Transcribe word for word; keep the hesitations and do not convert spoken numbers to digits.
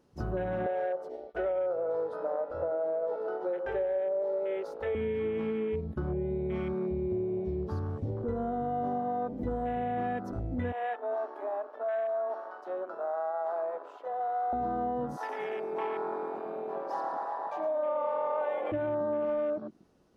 that grows not well with day's decrease. Love that never can fail till life shall cease. Joy not